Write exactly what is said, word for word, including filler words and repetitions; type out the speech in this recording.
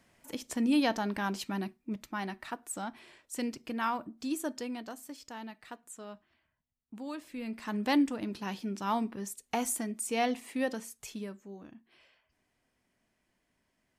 Ich trainiere ja dann gar nicht meine, mit meiner Katze, sind genau diese Dinge, dass sich deine Katze wohlfühlen kann, wenn du im gleichen Raum bist, essentiell für das Tierwohl.